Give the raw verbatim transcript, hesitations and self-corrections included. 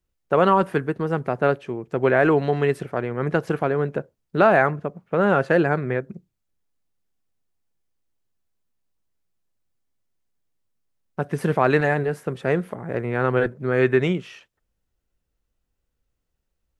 طب انا اقعد في البيت مثلا بتاع ثلاث شهور، طب والعيال وامهم مين يصرف عليهم؟ يعني انت هتصرف عليهم انت؟ لا يا عم طبعا، فانا شايل هم يا ابني. هتصرف علينا يعني يا اسطى؟ مش هينفع يعني، انا ما ما يدنيش.